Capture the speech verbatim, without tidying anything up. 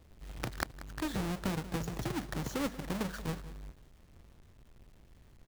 Скажи мне пару позитивных, красивых и добрых слов.